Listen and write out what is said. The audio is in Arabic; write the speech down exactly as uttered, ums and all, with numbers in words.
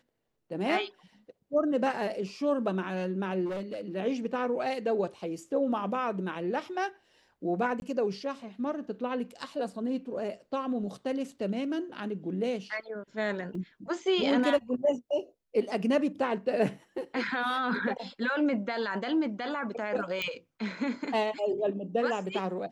تمام. أيوة. الفرن بقى الشوربه مع مع العيش بتاع الرقاق دوت هيستووا مع بعض مع اللحمه، وبعد كده وشها هيحمر، تطلع لك احلى صينيه رقاق طعمه مختلف تماما عن الجلاش. ايوه فعلا. بصي انا كده الجلاش ده الاجنبي بتاع الت... اه اللي هو المدلع ده، المدلع بتاع الرقاق. ايوه المدلع بتاع الرقاق.